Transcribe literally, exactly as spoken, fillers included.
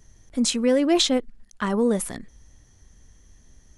And you really wish it, I will listen.